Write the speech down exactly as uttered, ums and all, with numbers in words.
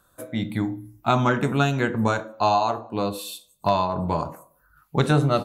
P Q, I'm multiplying it by R plus R bar, which is nothing